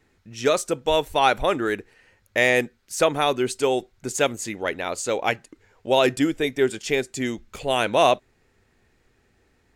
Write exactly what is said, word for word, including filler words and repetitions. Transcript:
just above five hundred, and somehow they're still the seventh seed right now. So I, while I do think there's a chance to climb up,